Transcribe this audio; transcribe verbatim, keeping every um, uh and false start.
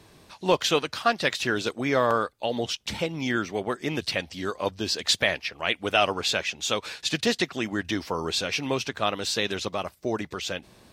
Look, so the context here is that we are almost ten years, well, we're in the tenth year of this expansion, right, without a recession. So statistically, we're due for a recession. Most economists say there's about a forty percent